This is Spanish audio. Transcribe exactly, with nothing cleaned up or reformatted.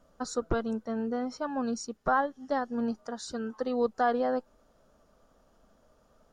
La Superintendencia Municipal de Administración Tributaria de